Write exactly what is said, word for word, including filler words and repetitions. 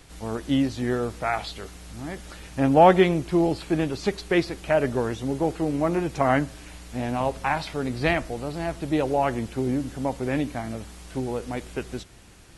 or easier, faster. Right? And logging tools fit into six basic categories, and we'll go through them one at a time, and I'll ask for an example. It doesn't have to be a logging tool. You can come up with any kind of tool that might fit this.